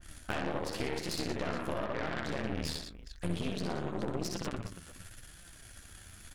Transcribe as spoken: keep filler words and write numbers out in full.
I was curious to see the downfall of your arch enemies, and he was not among the least of them.